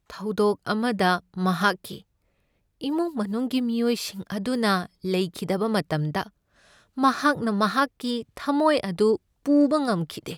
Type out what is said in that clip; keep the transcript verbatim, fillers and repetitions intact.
ꯊꯧꯗꯣꯛ ꯑꯃꯗ ꯃꯍꯥꯛꯀꯤ ꯏꯃꯨꯡ ꯃꯅꯨꯡꯒꯤ ꯃꯤꯑꯣꯏꯁꯤꯡ ꯑꯗꯨꯅ ꯂꯩꯈꯤꯗꯕ ꯃꯇꯝꯗ ꯃꯍꯥꯛꯅ ꯃꯍꯥꯛꯀꯤ ꯊꯝꯃꯣꯏ ꯑꯗꯨ ꯄꯨꯕ ꯉꯝꯈꯤꯗꯦ꯫